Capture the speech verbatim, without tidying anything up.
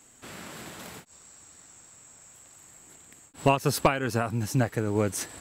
Lots of spiders out in this neck of the woods.